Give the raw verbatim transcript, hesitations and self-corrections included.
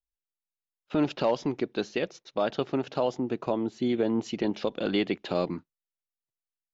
Fünftausend gibt es jetzt, weitere fünftausend bekommen Sie, wenn Sie den Job erledigt haben.